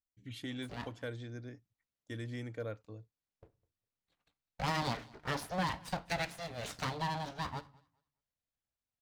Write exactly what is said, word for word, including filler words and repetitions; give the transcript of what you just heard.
Bir şeyle pokercileri geleceğini kararttılar. Yani aslında çok gereksiz bir iş. Kendi aranızda